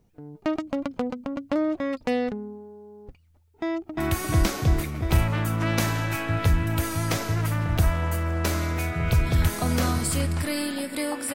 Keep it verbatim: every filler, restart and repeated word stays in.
Он носит крылья в рюкзаке.